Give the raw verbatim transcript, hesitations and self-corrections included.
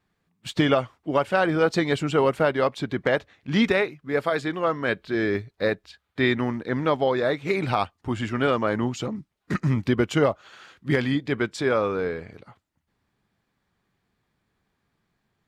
stiller uretfærdigheder og ting, jeg synes er uretfærdigt op til debat. Lige i dag vil jeg faktisk indrømme, at, øh, at det er nogle emner, hvor jeg ikke helt har positioneret mig endnu som debattør. Vi har lige debatteret, øh, eller